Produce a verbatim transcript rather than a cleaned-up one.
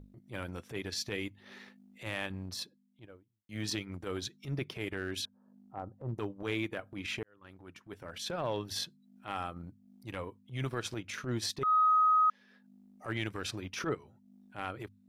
you know, in the theta state, and, you know, using those indicators um, and the way that we share language with ourselves, um, you know, universally true states are universally true. Uh, if